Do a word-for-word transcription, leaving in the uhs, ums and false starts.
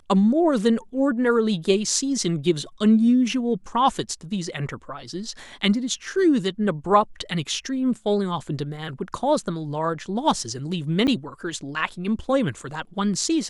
A more than ordinarily gay season gives unusual profits to these enterprises, and it is true that an abrupt and extreme falling off in demand would cause them large losses and leave many workers lacking employment for that one season.